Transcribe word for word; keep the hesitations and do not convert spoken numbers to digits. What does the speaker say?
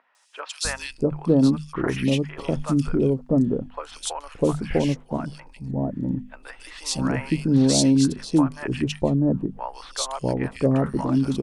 Just then, Just there was then another crashing peal of thunder, close upon a flash of lightning, and the hissing rain seemed as if by magic, while the sky began to